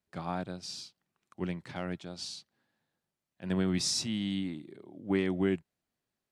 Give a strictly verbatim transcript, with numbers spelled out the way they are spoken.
guide us, will encourage us. And then when we see where we're